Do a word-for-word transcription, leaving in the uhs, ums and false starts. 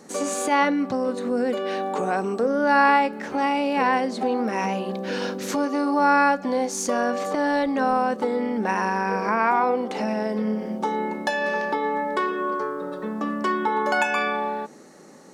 Disassembled would crumble like clay as we made for the wildness of the northern mountains.